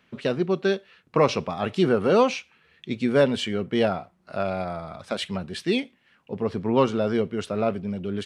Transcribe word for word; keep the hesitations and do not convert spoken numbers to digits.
οποιαδήποτε πρόσωπα. Αρκεί βεβαίως η κυβέρνηση η οποία α, θα σχηματιστεί, ο Πρωθυπουργός δηλαδή ο οποίος θα λάβει την εντολή